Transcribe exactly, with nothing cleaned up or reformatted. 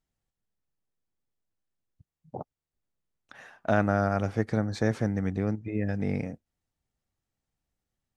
انا على فكرة انا شايف ان مليون دي يعني